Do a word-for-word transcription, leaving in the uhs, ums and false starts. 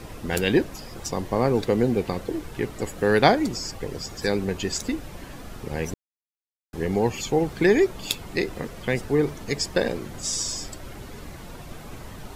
Manolith, ça ressemble pas mal aux communes de tantôt. Gift of Paradise, Celestial Majesty, like Remorseful Cleric et un Tranquil Expense.